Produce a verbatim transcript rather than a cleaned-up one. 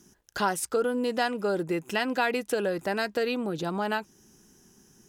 खास करून निदान गर्देंतल्यान गाडी चलयतना तरी म्हज्या मनाक